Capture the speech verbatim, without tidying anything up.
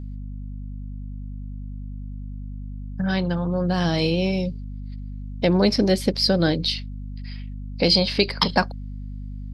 Ai, não, não dá. Aí é muito decepcionante. Porque a gente fica, tá